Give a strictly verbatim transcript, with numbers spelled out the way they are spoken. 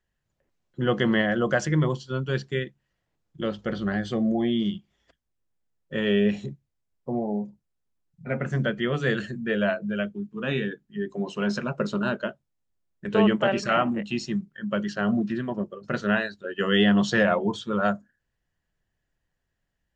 Lo que me, lo que hace que me guste tanto es que los personajes son muy eh, como representativos de, de la, de la cultura y de, y de cómo suelen ser las personas acá. Entonces yo empatizaba Totalmente. muchísimo, empatizaba muchísimo con todos los personajes. Entonces yo veía, no sé, a Úrsula